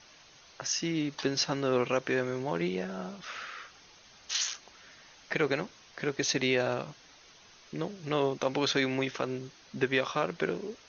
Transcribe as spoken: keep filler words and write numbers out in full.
Así pensando rápido de memoria, creo que no. Creo que sería... No, no, tampoco soy muy fan de viajar, pero